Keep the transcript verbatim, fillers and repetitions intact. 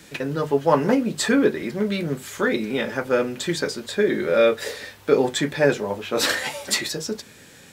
another one, maybe two of these, maybe even three, you know, have um, two sets of two, uh, but or two pairs rather, shall I say, two sets of two.